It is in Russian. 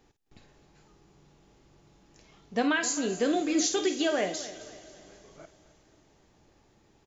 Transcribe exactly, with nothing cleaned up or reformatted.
домашний да ну блин что ты делаешь